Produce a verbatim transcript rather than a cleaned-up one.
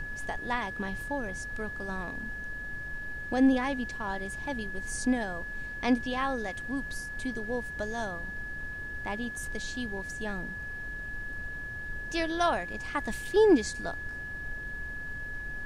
that lag my forest brook along. When the ivy tod is heavy with snow, and the owlet whoops to the wolf below, that eats the she-wolf's young. Dear Lord, it hath a fiendish look.